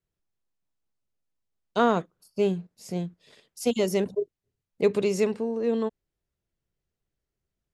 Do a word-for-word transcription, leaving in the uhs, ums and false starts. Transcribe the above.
Ah, sim, sim. Sim, exemplo eu, por exemplo, eu não